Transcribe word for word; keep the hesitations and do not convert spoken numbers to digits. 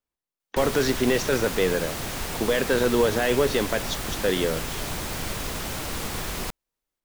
Portes i finestres de pedra, cobertes a dues aigües i amb patis posteriors.